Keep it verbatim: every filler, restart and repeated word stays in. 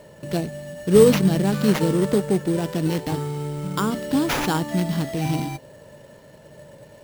कर रोजमर्रा की जरूरतों को पूरा करने तक आपका साथ निभाते हैं।